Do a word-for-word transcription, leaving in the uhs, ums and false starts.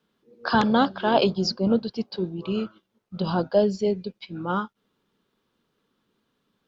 Conakry igizwe n'uduti tubiri duhagaze dupima